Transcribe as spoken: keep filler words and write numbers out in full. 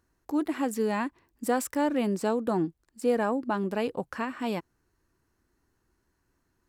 कुट हाजोआ जास्कार रेन्जआव दं, जेराव बांद्राय अखा हाया।